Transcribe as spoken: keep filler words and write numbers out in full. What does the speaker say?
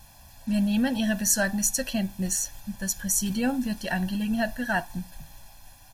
Wir nehmen Ihre Besorgnis zur Kenntnis, und das Präsidium wird die Angelegenheit beraten.